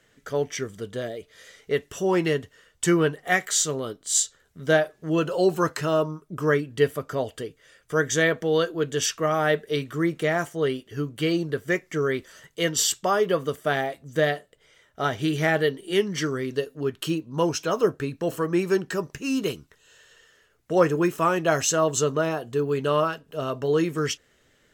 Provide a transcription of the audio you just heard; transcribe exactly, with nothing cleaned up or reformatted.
culture of the day. It pointed to an excellence that would overcome great difficulty. For example, it would describe a Greek athlete who gained a victory in spite of the fact that uh, he had an injury that would keep most other people from even competing. Boy, do we find ourselves in that, do we not, uh, believers?